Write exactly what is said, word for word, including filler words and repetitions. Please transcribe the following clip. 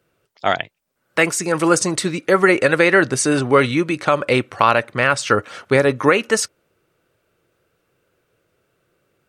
All right. Thanks again for listening to The Everyday Innovator. This is where you become a product master. We had a great discussion